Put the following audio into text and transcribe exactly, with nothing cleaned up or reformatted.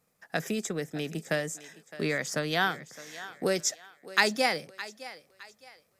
a future with me because we are so young, which I get it.